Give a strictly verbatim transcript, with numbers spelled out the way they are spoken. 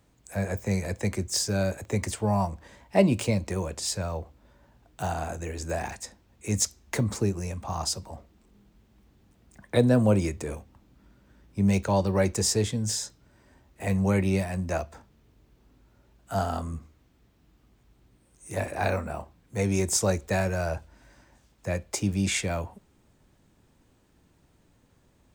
I, I think I think it's uh, I think it's wrong, and you can't do it. So uh, there's that. It's completely impossible. And then what do you do? You make all the right decisions, and where do you end up? Um. Yeah, I don't know. Maybe it's like that. Uh, that T V show.